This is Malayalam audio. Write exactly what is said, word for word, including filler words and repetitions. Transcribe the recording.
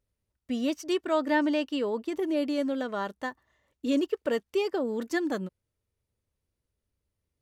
പി.എച്ച്.ഡി. പ്രോഗ്രാമിലേക്ക് യോഗ്യത നേടിയെന്നുള്ള വാർത്ത എനിക്ക് പ്രത്യേക ഊർജ്ജം തന്നു.